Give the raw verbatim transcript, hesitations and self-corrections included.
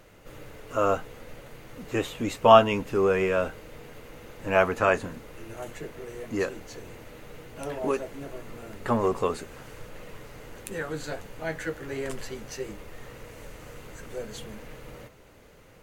uh, just responding to a uh, an advertisement. I triple E M C T. Yeah. Otherwise, what, I've never known. Come a little closer. Yeah, it was uh, I triple E M C T advertisement.